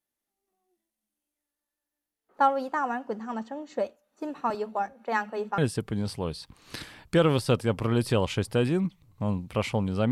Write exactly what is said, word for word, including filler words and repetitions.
倒入一大碗滚烫的生水，浸泡一会儿，这样可以防。Если понеслось. Первый сет я пролетел шесть один, он прошел незаметно.